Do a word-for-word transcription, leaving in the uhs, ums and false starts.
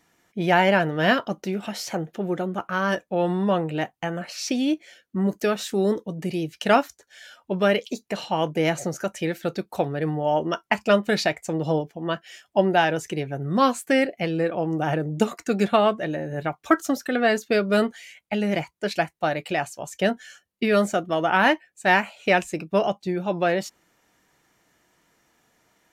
Jeg regner med at du har kjent på hvordan det er å mangle energi, motivasjon og drivkraft, og bare ikke ha det som skal til for at du kommer i mål med et eller annet prosjekt som du holder på med. Om det er å skrive en master, eller om det er en doktorgrad, eller en rapport som skal leveres på jobben, eller rett og slett bare klesvasken. Uansett hva det er, så er jeg helt sikker på at du har bare